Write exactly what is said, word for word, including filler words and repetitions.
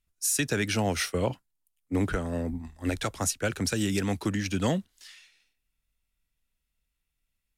c'est avec Jean Rochefort, donc en, en acteur principal. Comme ça, il y a également Coluche dedans.